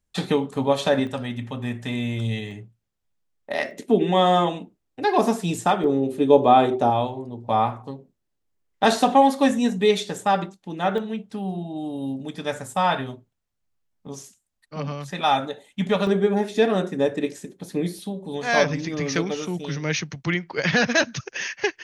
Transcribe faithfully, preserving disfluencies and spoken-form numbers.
Acho que eu, que eu gostaria também de poder ter. É, tipo, uma, um negócio assim, sabe? Um frigobar e tal no quarto. Acho que só para umas coisinhas bestas, sabe? Tipo, nada muito, muito necessário. Os- Tipo, Aham. sei lá, né? E o pior é que eu não bebo refrigerante, né? Teria que ser, tipo assim, uns sucos, uns É, tem, que- tem, tem que todinhos, ser alguma uns coisa sucos, assim. mas, tipo, por enquanto.